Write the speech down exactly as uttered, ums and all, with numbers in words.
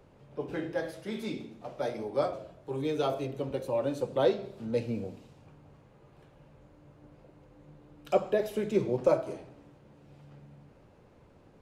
तो फिर tax treaty apply होगा, provisions of the income tax ordinance apply नहीं होगी। अब टैक्स ट्रीटी होता क्या है?